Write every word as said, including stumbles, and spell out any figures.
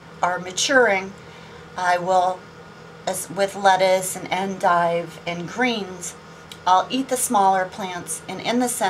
are maturing, I will, as with lettuce and endive and greens, I'll eat the smaller plants, and in the center